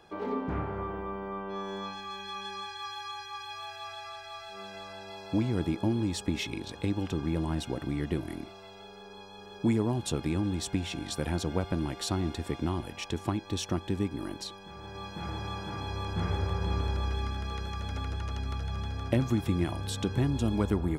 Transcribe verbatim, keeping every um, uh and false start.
We are the only species able to realize what we are doing. We are also the only species that has a weapon like scientific knowledge to fight destructive ignorance. Everything else depends on whether we